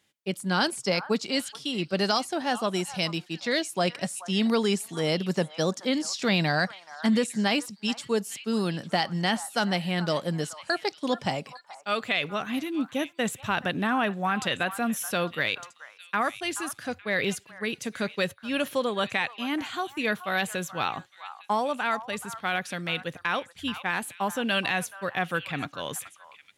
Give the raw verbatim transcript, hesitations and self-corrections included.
It's nonstick, which is key, but it also has all these handy features like a steam release lid with a built-in strainer and this nice beechwood spoon that nests on the handle in this perfect little peg. Okay, well, I didn't get this pot, but now I want it. That sounds so great. Our Place's cookware is great to cook with, beautiful to look at, and healthier for us as well. All of Our Place's products are made without P FAS, also known as forever chemicals.